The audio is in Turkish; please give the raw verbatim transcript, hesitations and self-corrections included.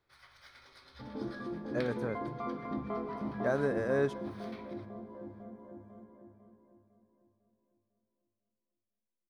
Evet, evet. Yani e,